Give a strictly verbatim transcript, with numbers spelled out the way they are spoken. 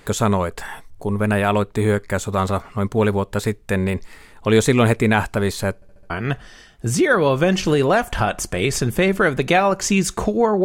kun sanoit, kun Venäjä aloitti hyökkäyssotansa noin puoli vuotta sitten, niin oli jo silloin heti nähtävissä, että Zero eventually left Hut Space in favor of the galaxy's core